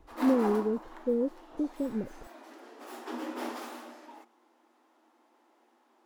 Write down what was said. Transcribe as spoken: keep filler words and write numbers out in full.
Mary was forced to submit.